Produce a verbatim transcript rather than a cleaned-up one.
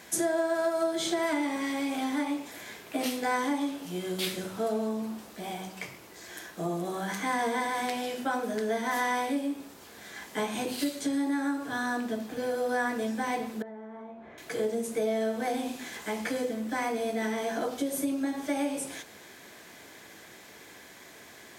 So shy, and I used to hold back or hide from the light. I had to turn up on the blue uninvited by. Couldn't stay away, I couldn't fight it. I hope to see my face.